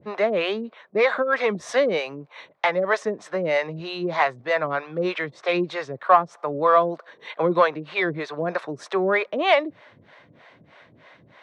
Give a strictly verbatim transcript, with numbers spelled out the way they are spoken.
Day, they heard him sing, and ever since then, he has been on major stages across the world, and we're going to hear his wonderful story and